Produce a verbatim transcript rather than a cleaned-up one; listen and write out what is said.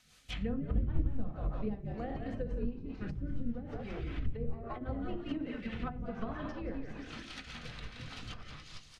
Known as ISAR, the Athletic Association for Search and Rescue, they are an elite unit comprised of volunteers.